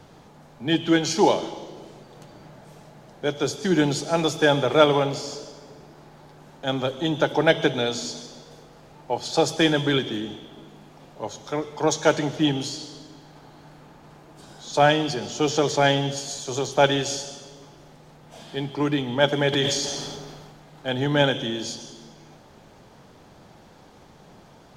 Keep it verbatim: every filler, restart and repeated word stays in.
need to ensure that the students understand the relevance and the interconnectedness of sustainability of cross-cutting themes, science and social science, social studies, including mathematics and humanities,